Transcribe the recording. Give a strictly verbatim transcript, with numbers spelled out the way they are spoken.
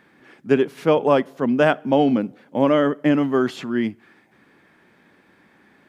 that it felt like from that moment on our anniversary,